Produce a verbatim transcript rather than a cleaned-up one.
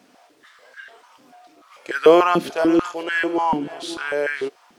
گدا رفتم خونه امام حسین،